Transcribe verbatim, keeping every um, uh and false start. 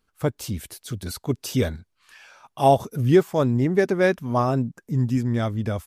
vertieft zu diskutieren. Auch wir von Nebenwertewelt waren in diesem Jahr wieder